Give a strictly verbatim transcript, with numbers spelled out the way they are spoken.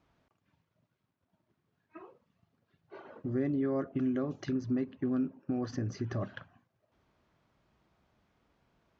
When you're in love, things make even more sense, he thought.